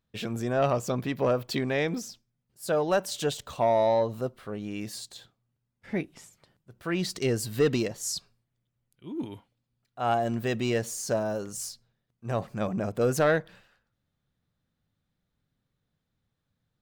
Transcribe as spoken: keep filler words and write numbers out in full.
You know how some people have two names? So let's just call the priest. Priest. The priest is Vibius. Ooh. Uh, and Vibius says, no, no, no, those are...